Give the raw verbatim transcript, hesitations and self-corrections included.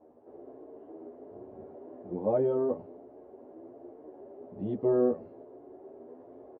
Go higher, deeper.